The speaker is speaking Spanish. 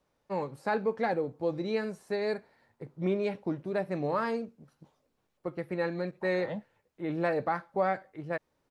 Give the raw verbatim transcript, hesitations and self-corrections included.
No, salvo, claro, podrían ser eh, mini esculturas de Moai, porque finalmente Ok. Isla de Pascua, Isla